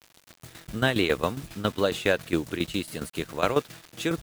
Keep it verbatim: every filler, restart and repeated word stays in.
На левом, на площадке у Пречистенских ворот, чертой